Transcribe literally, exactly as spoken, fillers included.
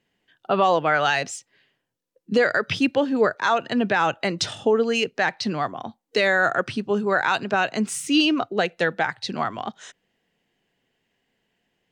of all of our lives, there are people who are out and about and totally back to normal. There are people who are out and about and seem like they're back to normal.